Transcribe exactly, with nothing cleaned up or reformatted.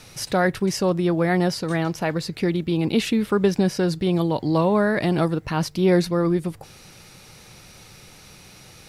start, we saw the awareness around cybersecurity being an issue for businesses being a lot lower. And over the past years, where we've of